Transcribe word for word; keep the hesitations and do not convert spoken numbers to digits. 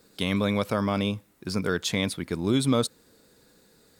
gambling with our money? Isn't there a chance we could lose most?